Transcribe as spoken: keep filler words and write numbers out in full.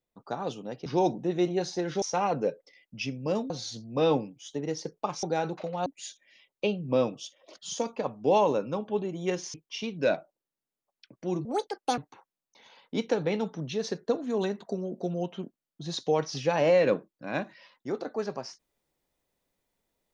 no caso, né, que o jogo deveria ser jogada de mãos às mãos, deveria ser jogado com as mãos em mãos. Só que a bola não poderia ser tida por muito tempo. E também não podia ser tão violento como, como outros esportes já eram, né? E outra coisa bastante